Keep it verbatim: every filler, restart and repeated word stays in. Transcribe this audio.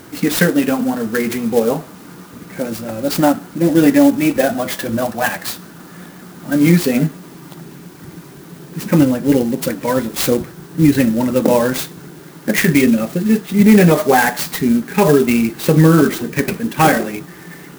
You certainly don't want a raging boil, because uh, that's not, you don't really don't need that much to melt wax. I'm using, these come in like little, looks like bars of soap. I'm using one of the bars. That should be enough. You need enough wax to cover the, submerge the pickup entirely,